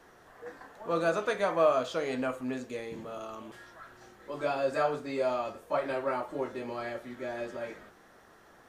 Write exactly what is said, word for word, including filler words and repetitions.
Well, guys, I think I've uh, shown you enough from this game. Um, well, guys, that was the uh, the Fight Night Round Four demo I had for you guys. Like,